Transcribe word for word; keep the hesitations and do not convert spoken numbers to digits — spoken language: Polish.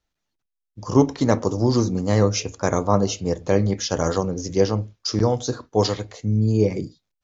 Grupki na podwórzu zmieniają się w karawany śmiertelnie przerażonych zwierząt, czujących pożar kniei.